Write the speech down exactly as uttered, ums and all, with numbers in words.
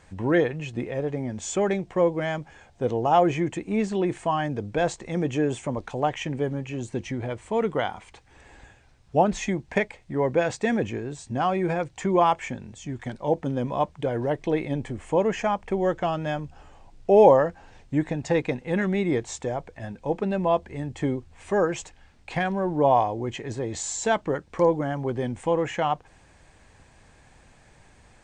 Bridge, the editing and sorting program that allows you to easily find the best images from a collection of images that you have photographed. Once you pick your best images, now you have two options. You can open them up directly into Photoshop to work on them, or you can take an intermediate step and open them up into, first, Camera Raw, which is a separate program within Photoshop.